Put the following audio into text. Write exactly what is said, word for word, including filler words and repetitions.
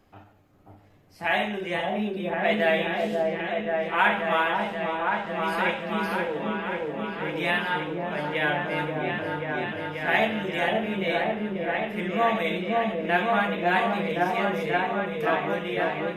साहिब लुधियानवी की पैदाइश आठ मार्च उन्नीस सौ इक्कीस को लुधियाना पंजाब में हुई। साहिब लुधियानवी ने फिल्मों में नगमा निगार की हैसियत से